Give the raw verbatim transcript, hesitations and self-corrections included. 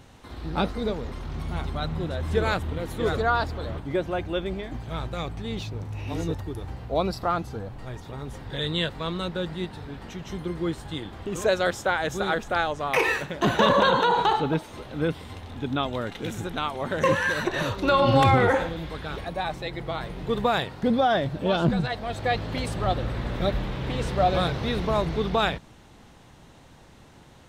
Откуда вы? А, типа откуда? Отсюда. Тирасполь, отсюда. Тирасполь. You guys like living here? А, да, отлично. А он откуда? Он из Франции. А, из Франции. Э, нет, вам надо одеть чуть-чуть другой стиль. He says our style, our style's off. So this, this did not work. This did not work. No more. Да, say goodbye. Goodbye. Goodbye. Можешь сказать, можешь сказать peace, brother. Как? Peace, brother. А, peace, brother. Goodbye.